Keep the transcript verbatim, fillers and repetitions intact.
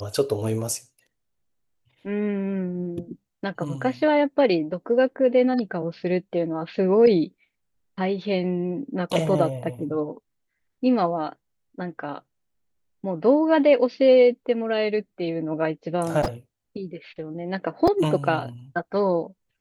はちょっと思いますうんうんうん。なんかよね。昔はやっぱり独学で何かをするっていうのはすごい大変なうん。ことだったけええど、今はなんかもう動画で教えてもらえるっていうのが一番はい。いいですよね。なんか本うとかん。だと、